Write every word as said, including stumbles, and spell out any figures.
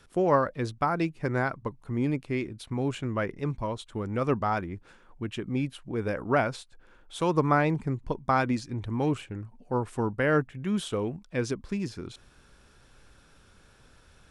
four. Its body cannot but communicate its motion by impulse to another body, which it meets with at rest, so the mind can put bodies into motion, or forbear to do so, as it pleases.